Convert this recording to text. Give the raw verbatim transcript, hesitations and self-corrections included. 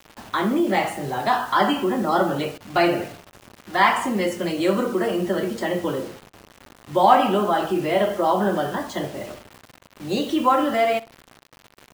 అన్ని వ్యాక్సిన్ లాగా అది కూడా నార్మలే. బై ద వే, వ్యాక్సిన్ వేసుకునే ఎవరు కూడా ఇంతవరకు చనిపోలేదు. బాడీలో వాళ్ళకి వేరే ప్రాబ్లం వలన చనిపోయారు. మీకు ఈ బాడీలో వేరే